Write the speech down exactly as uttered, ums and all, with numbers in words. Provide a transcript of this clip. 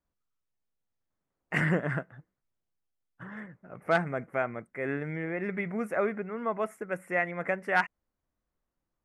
فاهمك فاهمك اللي اللي بيبوظ قوي بنقول ما بص، بس يعني ما كانش احسن.